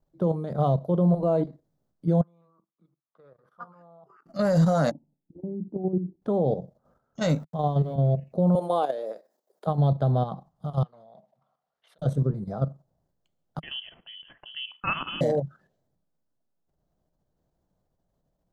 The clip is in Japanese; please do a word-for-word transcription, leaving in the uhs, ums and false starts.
とめ、あ、子供がよにんいて、そのはいはい。姪っ子と、はい。あの、この前、たまたま、あの、久しぶりに会って、